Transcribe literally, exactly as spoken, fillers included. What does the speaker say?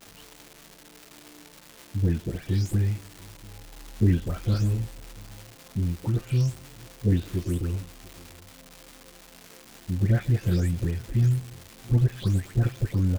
del presente, el pasado, incluso el futuro. Gracias a la intención puedes conectarte con la